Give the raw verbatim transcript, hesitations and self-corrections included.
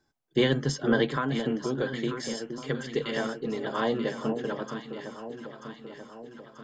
Während des Amerikanischen Bürgerkriegs kämpfte er in den Reihen der Konföderation.